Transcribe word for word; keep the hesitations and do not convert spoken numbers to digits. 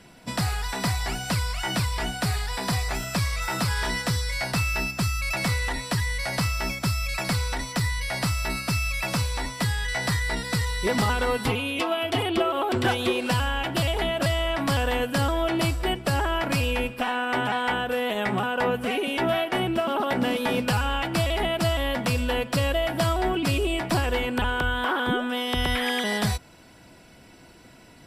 ये मारो जीवड़लो नहीं लागे रे मर जाऊं लिकटारी खार मारो जीवड़लो नहीं लागे रे दिल कर जाऊं ली थरे नाम